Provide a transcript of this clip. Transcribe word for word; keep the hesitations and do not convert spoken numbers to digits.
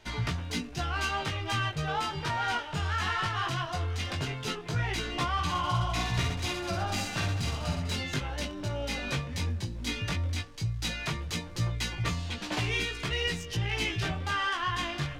Please, please change your mind.